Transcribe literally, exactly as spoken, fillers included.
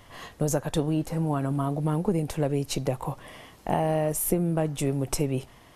noza katubuyitemu wano mangu mangu then tulabe ekiddako uh, Simba Jwe Mutebi